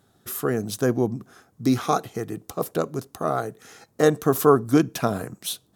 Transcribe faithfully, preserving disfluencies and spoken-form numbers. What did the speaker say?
friends. They will be hot-headed, puffed up with pride, and prefer good times